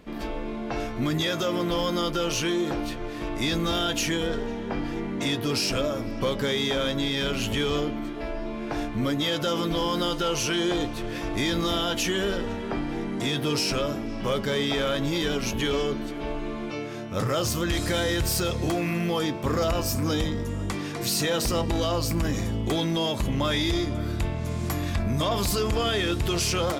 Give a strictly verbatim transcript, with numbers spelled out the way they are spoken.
Мне давно надо жить иначе, и душа покаяния ждет. Мне давно надо жить иначе, и душа покаяния ждет. Развлекается ум мой праздный, все соблазны у ног моих, но взывает душа